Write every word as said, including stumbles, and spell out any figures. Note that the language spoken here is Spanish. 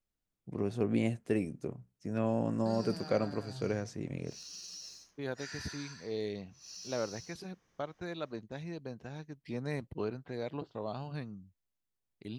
Un profesor bien estricto. Si no, no te tocaron profesores Mm, así, Miguel. Fíjate que sí, eh, la verdad es que esa es parte de las ventajas y desventajas que tiene poder entregar los trabajos en